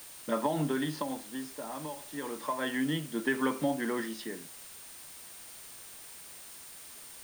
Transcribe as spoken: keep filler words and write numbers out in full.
La vente de licences vise à amortir le travail unique de développement du logiciel.